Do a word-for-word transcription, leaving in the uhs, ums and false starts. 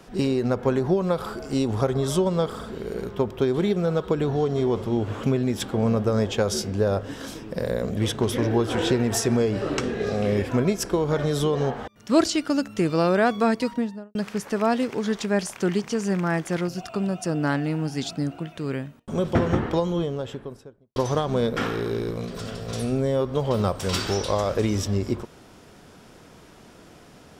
І на полігонах, і в гарнізонах, тобто і в Рівне на полігоні, от у Хмельницькому на даний час для військовослужбовців, членів сімей Хмельницького гарнізону. Творчий колектив, лауреат багатьох міжнародних фестивалів, уже чверть століття займається розвитком національної музичної культури. Ми плануємо наші концертні програми не одного напрямку, а різні.